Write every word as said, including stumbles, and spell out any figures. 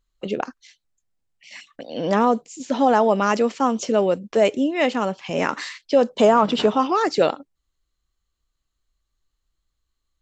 回去吧。嗯然后自后来我妈就放弃了我对音乐上的培养，就培养我去学画画去了。